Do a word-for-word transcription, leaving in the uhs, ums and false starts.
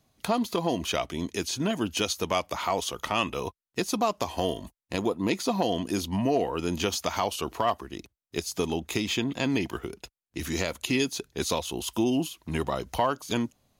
Comes to home shopping, it's never just about the house or condo. It's about the home. And what makes a home is more than just the house or property. It's the location and neighborhood. If you have kids, it's also schools, nearby parks, and